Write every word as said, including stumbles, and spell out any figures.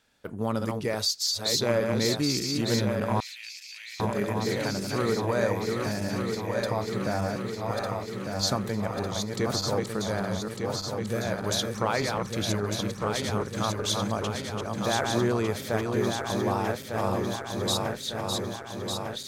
one of the guests said maybe even in an off, they didn't they kind of threw it away and talked about something that was difficult for them, that was surprising to hear when the person who had come so much. That really affected a lot of listeners.